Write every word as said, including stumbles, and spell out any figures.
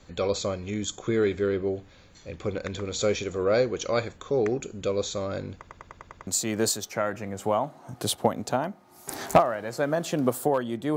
a dollar sign use query variable and put it into an associative array, which I have called dollar sign. You can see this is charging as well at this point in time. All right, as I mentioned before, you do